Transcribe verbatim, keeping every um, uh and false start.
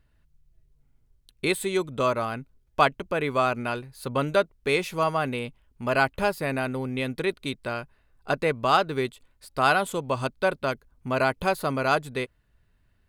ਇਸ ਯੁੱਗ ਦੌਰਾਨ ਭੱਟ ਪਰਿਵਾਰ ਨਾਲ ਸਬੰਧਤ ਪੇਸ਼ਵਾਵਾਂ ਨੇ ਮਰਾਠਾ ਸੈਨਾ ਨੂੰ ਨਿਯੰਤਰਿਤ ਕੀਤਾ ਅਤੇ ਬਾਅਦ ਵਿੱਚ ਸਤਾਰਾਂ ਸੌ ਬਹੱਤਰ ਤੱਕ ਮਰਾਠਾ ਸਾਮਰਾਜ ਦੇ